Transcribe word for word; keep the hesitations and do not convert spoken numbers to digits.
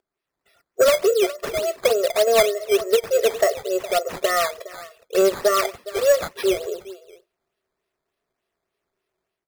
Well, I think the key thing that anyone who's looking at the sector needs to understand is that E S G